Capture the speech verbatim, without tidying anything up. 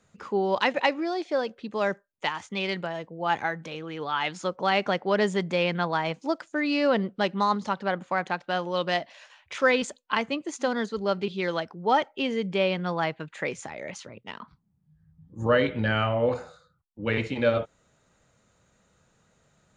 Cool. I I really feel like people are fascinated by like what our daily lives look like. Like what does a day in the life look for you? And like mom's talked about it before. I've talked about it a little bit. Trace, I think the stoners would love to hear like what is a day in the life of Trace Cyrus right now? Right now, waking up